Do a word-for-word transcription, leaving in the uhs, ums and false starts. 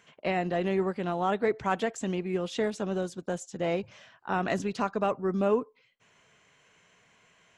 And I know you're working on a lot of great projects, and maybe you'll share some of those with us today um, as we talk about remote